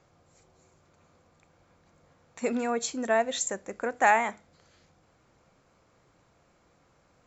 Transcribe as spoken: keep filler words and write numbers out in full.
ты мне очень нравишься ты крутая